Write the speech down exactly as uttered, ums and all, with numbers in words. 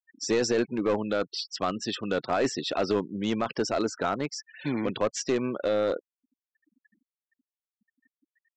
sehr selten über hundertzwanzig, hundertdreißig. Also mir macht das alles gar nichts. Hm. Und trotzdem äh,